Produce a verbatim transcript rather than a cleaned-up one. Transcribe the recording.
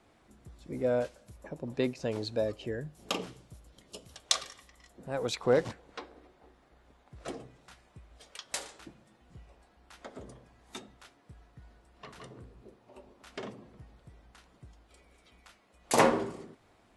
So we got a couple big things back here. That was quick.